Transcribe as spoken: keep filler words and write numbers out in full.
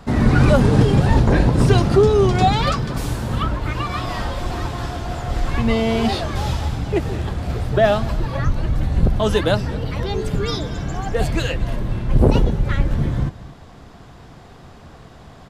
So cool, right? Finish. Belle, how's it, Belle? I didn't scream. That's good.